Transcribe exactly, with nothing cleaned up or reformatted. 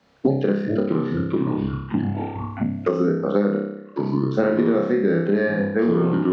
Un trescientos trescientos. Entonces, o sea, o sea, el litro de aceite de tres euros.